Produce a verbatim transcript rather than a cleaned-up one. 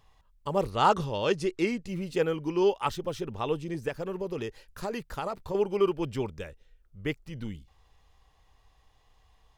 আমার রাগ হয় যে এই টিভি চ্যানেলগুলো আশেপাশের ভালো জিনিস দেখানোর বদলে খালি খারাপ খবরগুলোর ওপর জোর দেয়। ব্যক্তি দুই